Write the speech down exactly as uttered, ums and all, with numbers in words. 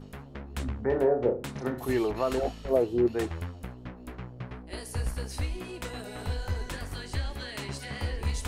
Beleza, tranquilo. Valeu pela ajuda aí.